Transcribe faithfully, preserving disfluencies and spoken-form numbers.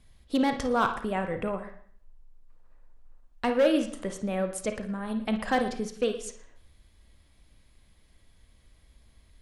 He meant to lock the outer door. I raised this nailed stick of mine and cut at his face.